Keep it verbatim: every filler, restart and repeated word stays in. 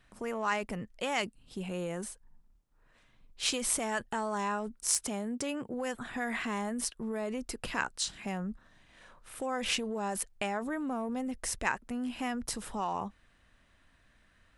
like an egg he is," she said aloud, standing with her hands ready to catch him, for she was every moment expecting him to fall.